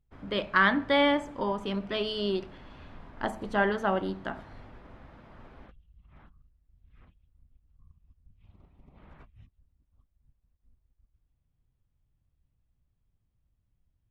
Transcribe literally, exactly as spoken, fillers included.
de antes o siempre ir a escucharlos ahorita?